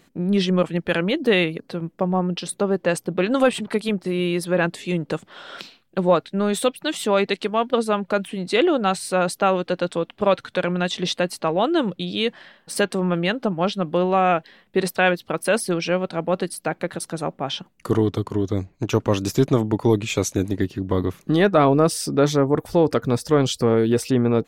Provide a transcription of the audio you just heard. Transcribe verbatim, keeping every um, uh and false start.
нижнем уровне пирамиды, это, по-моему, джестовые тесты были, ну, в общем, каким-то из вариантов юнитов. Вот, ну и, собственно, все. И таким образом, к концу недели у нас стал вот этот вот прод, который мы начали считать эталонным, и с этого момента можно было перестраивать процессы и уже вот работать так, как рассказал Паша. Круто, круто. Ну что, Паш, действительно в бэклоге сейчас нет никаких багов? Нет, да, у нас даже workflow так настроен, что если именно